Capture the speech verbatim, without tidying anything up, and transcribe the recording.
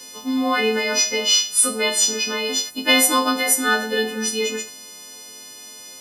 Um olho e meio aos pés, submerso nos meias, e parece que não acontece nada durante uns dias.